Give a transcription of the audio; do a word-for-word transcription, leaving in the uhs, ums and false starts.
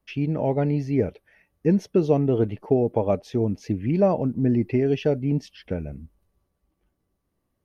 Schienen organisiert, insbesondere die Kooperation ziviler und militärischer Dienststellen.